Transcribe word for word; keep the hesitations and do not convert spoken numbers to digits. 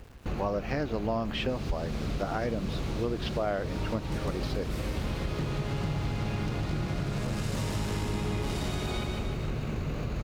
While it has a long shelf life, the items will expire in twenty twenty-six.